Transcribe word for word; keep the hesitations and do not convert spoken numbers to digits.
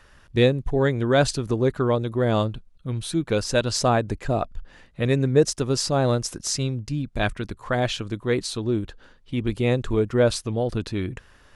Then, pouring the rest of the liquor on the ground, Umsuka set aside the cup, and in the midst of a silence that seemed deep after the crash of the great salute, he began to address the multitude.